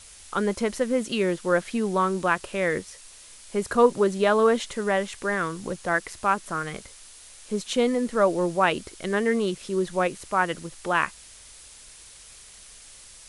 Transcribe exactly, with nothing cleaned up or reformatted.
On the tips of his ears were a few long black hairs. His coat was yellowish to reddish-brown, with dark spots on it. His chin and throat were white, and underneath he was white spotted with black.